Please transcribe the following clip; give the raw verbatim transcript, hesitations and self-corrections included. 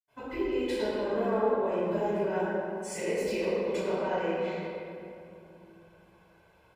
Wa pili tutakuwa nao waimbaji wa Celestial kutoka pale